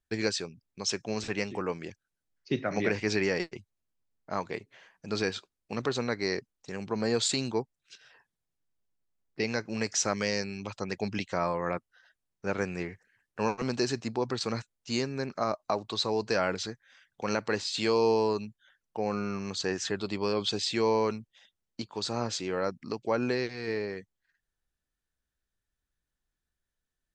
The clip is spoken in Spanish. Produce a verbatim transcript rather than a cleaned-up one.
calificación. No sé cómo sería en Sí, Colombia. sí, ¿Cómo crees también. que sería ahí? Ah, ok. Entonces, una persona que tiene un promedio cinco tenga un examen bastante complicado, ¿verdad? De rendir. Normalmente ese tipo de personas tienden a autosabotearse con la presión, con, no sé, cierto tipo de obsesión y cosas así, ¿verdad? Lo cual le,